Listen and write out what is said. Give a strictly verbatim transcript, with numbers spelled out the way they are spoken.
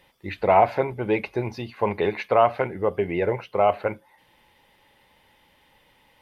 Die Strafen bewegten sich von Geldstrafen über Bewährungsstrafen.